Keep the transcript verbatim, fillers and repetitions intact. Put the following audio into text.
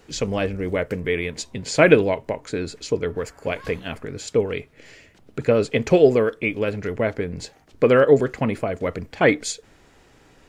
some legendary weapon variants inside of the lockboxes, so they're worth collecting after the story. Because in total there are eight legendary weapons, but there are over twenty-five weapon types.